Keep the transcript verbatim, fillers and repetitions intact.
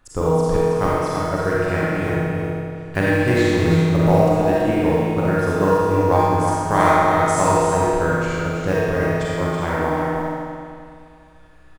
spills pit crumbs from every campion, and occasionally the bald-headed eagle utters a lonely raucous cry on a solitary perch of dead branch or high rock.